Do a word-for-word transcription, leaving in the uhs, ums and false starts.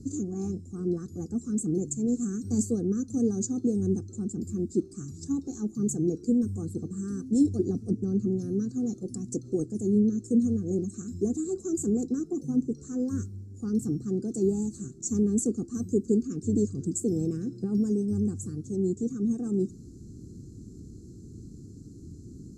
ที่แข็งแรงความรักและก็ความสำเร็จใช่ไหมคะแต่ส่วนมากคนเราชอบเรียงลำดับความสำคัญผิดค่ะชอบไปเอาความสำเร็จขึ้นมาก่อนสุขภาพยิ่งอดหลับอดนอนทำงานมากเท่าไหร่โอกาสเจ็บป่วยก็จะยิ่งมากขึ้นเท่านั้นเลยนะคะแล้วถ้าให้ความสำเร็จมากกว่าความผูกพันล่ะความสัมพันธ์ก็จะแย่ค่ะฉะนั้นสุขภาพคือพื้นฐานที่ดีของทุกสิ่งเลยนะเรามาเรียงลำดับสารเคมีที่ทำให้เรามี